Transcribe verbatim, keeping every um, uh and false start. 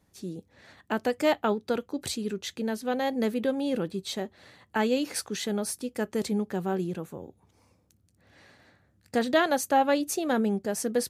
a také autorku příručky nazvané Nevidomí rodiče a jejich zkušenosti Kateřinu Kavalírovou. Každá nastávající maminka se bez